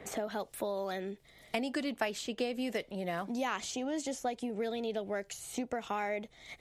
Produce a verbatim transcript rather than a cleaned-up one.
so helpful. And any good advice she gave you that, you know? Yeah, she was just like, you really need to work super hard